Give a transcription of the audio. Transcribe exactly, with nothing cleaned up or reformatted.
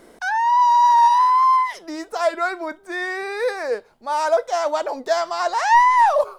ดีใจด้วยบุญจี้มาแล้วแกวันของแกมาแล้ว